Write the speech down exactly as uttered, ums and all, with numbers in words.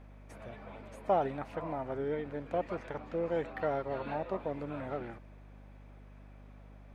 Stalin affermava di aver inventato il trattore e il carro armato quando non era vero.